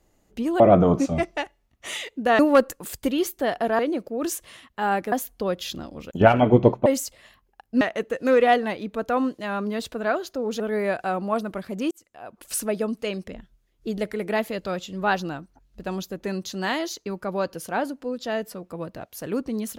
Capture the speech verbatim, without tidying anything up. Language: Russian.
Пила. Порадоваться. Да, ну вот в триста раз курс как раз точно уже. Я могу только... То есть, это, ну реально, и потом мне очень понравилось, что уже можно проходить в своем темпе. И для каллиграфии это очень важно, потому что ты начинаешь, и у кого-то сразу получается, у кого-то абсолютно не сразу.